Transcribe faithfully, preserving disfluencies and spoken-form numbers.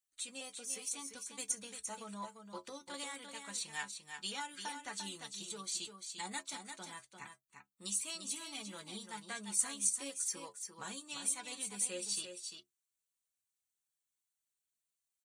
チネート推薦特別で双子の弟であるタカシがリアルファンタジーに騎乗しなな着となった。にせんじゅうねんの新潟にさいステークスをマイネーサベルで制し、